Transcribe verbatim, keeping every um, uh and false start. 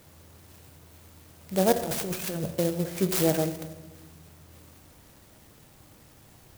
давай послушаем эллу фицджеральд.